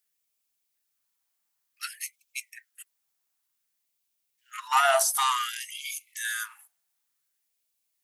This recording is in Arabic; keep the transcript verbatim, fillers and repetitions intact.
والله يا اسطى، العيد